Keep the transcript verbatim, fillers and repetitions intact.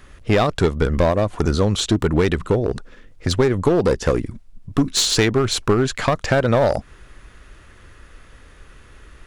He ought to have been bought off with his own stupid weight of gold. His weight of gold, I tell you. Boots, saber, spurs, cocked hat and all.